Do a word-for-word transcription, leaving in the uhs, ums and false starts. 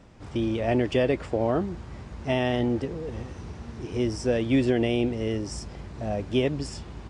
the energetic form, and his uh, username is uh, Gibbs